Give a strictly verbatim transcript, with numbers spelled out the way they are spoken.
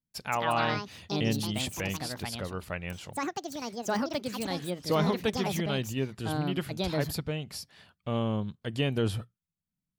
Ally, and niche banks Discover Financial. So I hope that gives you an idea. So I hope that gives you an idea. So I hope that gives you an idea that there's many different types of banks. Um, again, there's